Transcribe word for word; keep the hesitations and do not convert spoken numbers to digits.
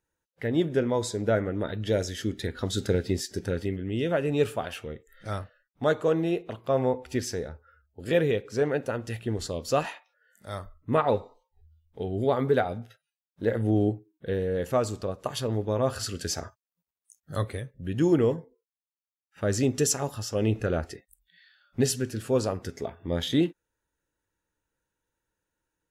كان يبدا الموسم دائما مع الجاز يشوت هيك خمسة وثلاثين ستة وثلاثين بالمية بعدين يرفع شوي. اه مايك كونلي ارقامه كتير سيئه. وغير هيك زي ما انت عم تحكي مصاب صح اه معه وهو عم بيلعب لعبوا آه فازوا ثلاثة عشر مباراه خسروا تسعة. اوكي بدونه فايزين تسعة وخسرانين ثلاثة. نسبه الفوز عم تطلع ماشي.